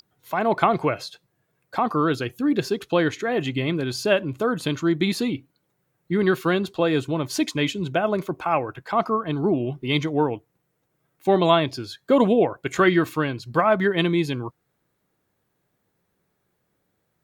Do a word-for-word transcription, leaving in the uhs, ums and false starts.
Final Conquest. Conqueror is a three to six player strategy game that is set in third century B C. You and your friends play as one of six nations battling for power to conquer and rule the ancient world. Form alliances, go to war, betray your friends, bribe your enemies, and